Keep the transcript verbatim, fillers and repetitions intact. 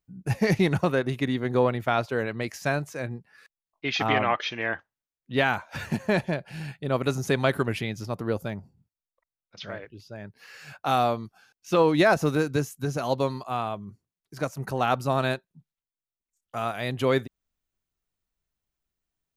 you know, that he could even go any faster, and it makes sense. And he should be um, an auctioneer. Yeah. You know, if it doesn't say Micro Machines, it's not the real thing. That's right. right. Just saying. Um, so yeah, so th this, this album, um, it's got some collabs on it. Uh, I enjoy the